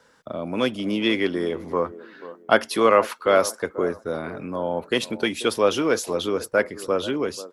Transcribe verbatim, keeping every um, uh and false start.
А, Многие не верили в актеров, в каст какой-то, но в конечном итоге все сложилось, сложилось так, как сложилось.